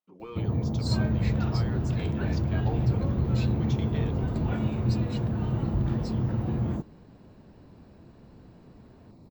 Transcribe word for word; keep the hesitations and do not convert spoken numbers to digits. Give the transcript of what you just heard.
Williams to buy the entire team, which he did.